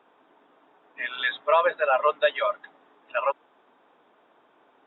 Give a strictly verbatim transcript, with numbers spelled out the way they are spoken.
En les proves de la Ronda York i la Ronda